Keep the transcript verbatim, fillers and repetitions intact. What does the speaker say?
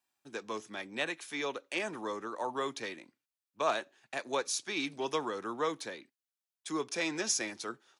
that both magnetic field and rotor are rotating. But at what speed will the rotor rotate? To obtain this answer,